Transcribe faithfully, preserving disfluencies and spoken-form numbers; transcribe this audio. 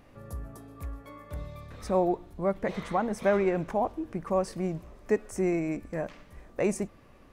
So work package one is very important because we did the uh, basic